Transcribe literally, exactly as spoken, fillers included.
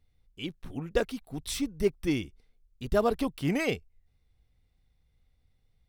এই ফুলটা কি কুৎসিত দেখতে! এটা আবার কেউ কেনে?